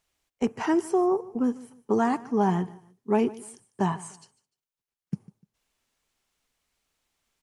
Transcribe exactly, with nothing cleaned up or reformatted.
A pencil with black lead writes best.